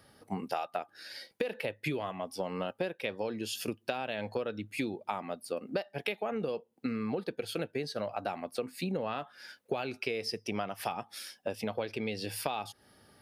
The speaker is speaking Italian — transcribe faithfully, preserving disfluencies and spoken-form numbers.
puntata. Perché più Amazon? Perché voglio sfruttare ancora di più Amazon? Beh, perché quando mh, molte persone pensano ad Amazon, fino a qualche settimana fa, eh, fino a qualche mese fa,